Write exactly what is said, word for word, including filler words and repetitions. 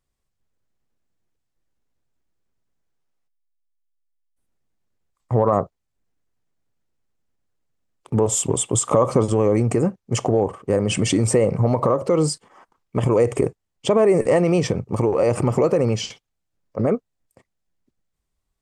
عبارة. بص بص بص كاركترز صغيرين كده مش كبار، يعني مش مش انسان، هم كاركترز، مخلوقات كده، شبه الانيميشن، مخلوق مخلوقات انيميشن. تمام.